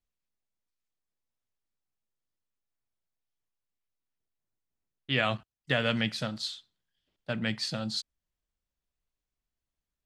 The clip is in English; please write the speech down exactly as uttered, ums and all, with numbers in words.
Yeah. Yeah, that makes sense. That makes sense.